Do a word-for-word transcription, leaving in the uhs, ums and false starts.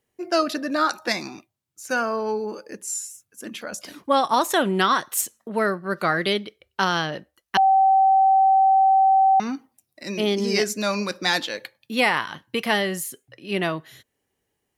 though to the knot thing. So it's it's interesting. Well, also knots were regarded uh and in, he is known with magic. Yeah, because, you know,